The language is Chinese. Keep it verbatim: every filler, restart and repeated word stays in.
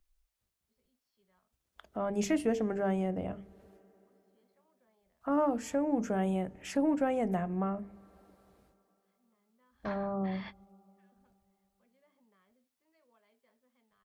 啊，你是学什么专业的呀？哦，生物专业，生物专业难吗？哦，